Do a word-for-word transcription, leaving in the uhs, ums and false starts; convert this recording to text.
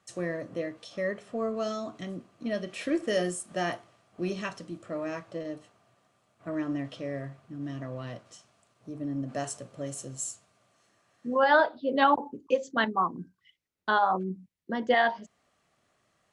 where they're cared for well. And, you know, the truth is that we have to be proactive around their care, no matter what, even in the best of places. Well, you know, it's my mom. Um, my dad has